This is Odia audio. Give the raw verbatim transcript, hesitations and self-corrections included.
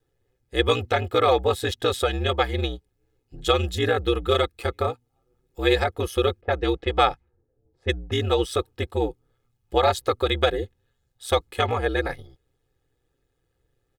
ଏବଂ ତାଙ୍କର ଅବଶିଷ୍ଟ ସୈନ୍ୟବାହିନୀ ଜଞ୍ଜିରା ଦୁର୍ଗରକ୍ଷକ ଓ ଏହାକୁ ସୁରକ୍ଷା ଦେଉଥିବା ସିଦ୍ଦି ନୌଶକ୍ତିକୁ ପରାସ୍ତ କରିବାରେ ସକ୍ଷମ ହେଲେ ନାହିଁ।